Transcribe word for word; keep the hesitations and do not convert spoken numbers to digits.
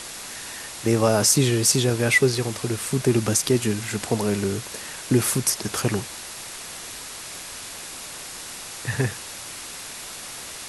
Mais voilà, si je, si j'avais à choisir entre le foot et le basket, je, je prendrais le, le foot de très loin.